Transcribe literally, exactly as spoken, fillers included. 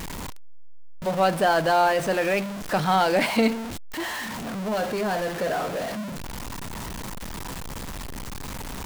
बहुत ज़्यादा ऐसा लग रहा है कहाँ आ गए बहुत ही हालत खराब है।